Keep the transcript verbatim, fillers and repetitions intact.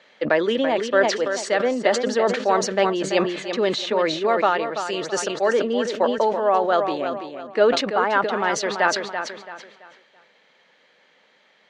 by leading by experts leading with seven best-absorbed forms of magnesium to ensure your body receives the support it needs for overall well-being. Go to bioptimizers dot com.